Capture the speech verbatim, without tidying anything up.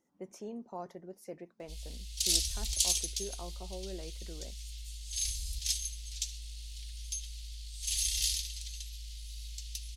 the team parted with Cedric Benson, who was cut after two alcohol-related arrests.